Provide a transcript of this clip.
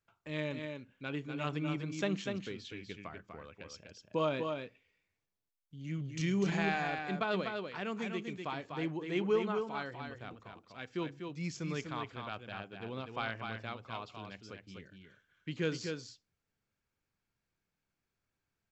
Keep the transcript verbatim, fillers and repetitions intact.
and, and not even nothing, nothing even sanctions based so you get fired for, like I said. But, but you, you do have, and by the way, by the way I don't think I don't they think can fire. They will. They, they will not fire him without cause. I feel, I feel decently, decently confident about that. That they will not fire him without cause for the next like year, because because